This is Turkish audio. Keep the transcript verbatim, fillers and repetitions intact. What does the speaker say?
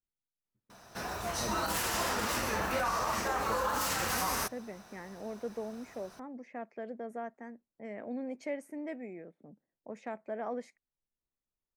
Tabii yani orada doğmuş olsan bu şartları da zaten e, onun içerisinde büyüyorsun. O şartlara alışkın.